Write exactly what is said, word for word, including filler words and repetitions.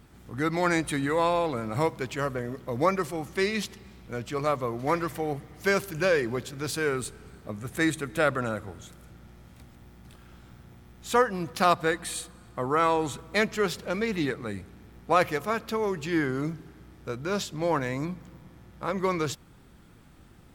Well, good morning to you all, and I hope that you're having a wonderful feast, and that you'll have a wonderful fifth day, which this is, of the Feast of Tabernacles. Certain topics arouse interest immediately. Like if I told you that this morning I'm going to